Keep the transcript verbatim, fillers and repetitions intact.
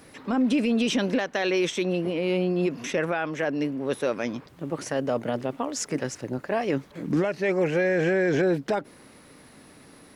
Mam dziewięćdziesiąt lat, ale jeszcze nie, nie przerwałam żadnych głosowań. No bo chcę dobra dla Polski, dla swojego kraju. Dlatego, że, że, że tak